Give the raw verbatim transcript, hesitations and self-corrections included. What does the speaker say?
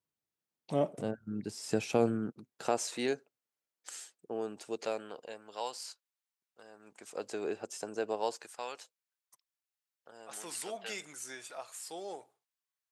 Ja. Ähm, das ist ja schon krass viel und wurde dann, ähm, raus ähm, gef also, er hat sich dann selber rausgefoult. Ach Ähm, so, und ich so glaube, der gegen sich. Ach so.